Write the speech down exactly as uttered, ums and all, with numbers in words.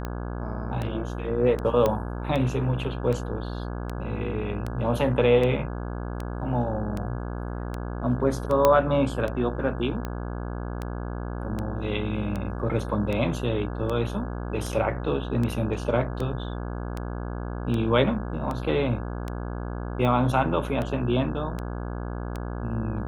Ahí sé de todo, ahí sé muchos puestos. Eh, digamos, entré como a un puesto administrativo operativo, como de correspondencia y todo eso, de extractos, de emisión de extractos. Y bueno, digamos que fui avanzando, fui ascendiendo. Mm,